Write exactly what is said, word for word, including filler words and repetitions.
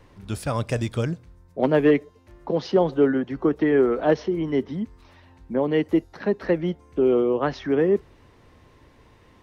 de faire un cas d'école? On avait conscience de le, du côté euh, assez inédit, mais on a été très très vite euh, rassurés